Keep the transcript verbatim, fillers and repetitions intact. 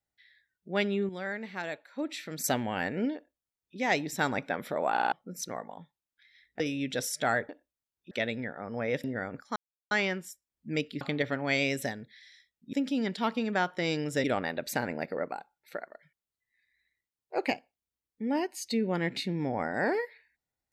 When you learn how to coach from someone, yeah, you sound like them for a while. It's normal. You just start getting your own way of your own clients, make you think in different ways, and thinking and talking about things, and you don't end up sounding like a robot forever. Okay, let's do one or two more.